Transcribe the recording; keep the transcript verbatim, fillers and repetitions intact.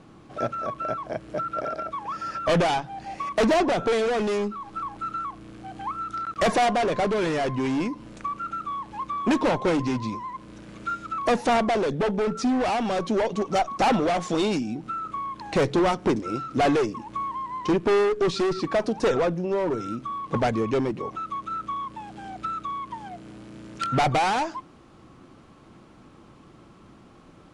ọ̀dà ẹjẹ́ àgbà pé irọ́ ni ẹ fà balẹ̀ kájọ rìnrìn àjò yìí ní kọ̀ọ̀kan ìjèjì ẹ fà balẹ̀ gbogbo tí táàmù wá fún yìí kẹ̀ tó wá pè mí lálẹ́ yìí torí pé ó ṣe é ṣe ká tó tẹ̀ wájú ní ọ̀rọ̀ yìí ó bá di ọjọ́ mẹ́jọ. bàbá